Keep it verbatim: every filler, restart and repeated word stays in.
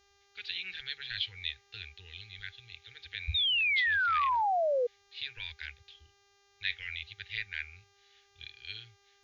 ก็จะยิ่งทำให้ประชาชนเนี่ยตื่นตัวเรื่องนี้มากขึ้นอีกก็มันจะเป็นเหมือนเชื้อไฟนะที่รอการปะทุในกรณีที่ประเทศนั้นหรือ